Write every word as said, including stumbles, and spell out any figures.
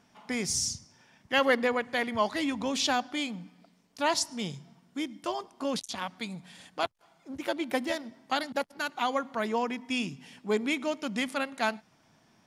practice. Kaya when they were telling me, okay, you go shopping. Trust me, we don't go shopping. But hindi kami ganyan. Parang that's not our priority. When we go to different countries,